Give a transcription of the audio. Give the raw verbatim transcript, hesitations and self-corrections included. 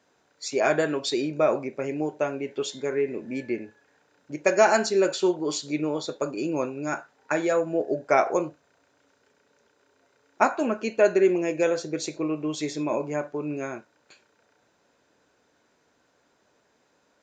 si Adan ug si Eva og gipahimutang dito sa Garden of Eden. Gitagaan sila sugo sa Ginoo sa pag-ingon nga ayaw mo og kaon. Atong nakita diri mga higala sa bersikulo twelve sa mao gihapon nga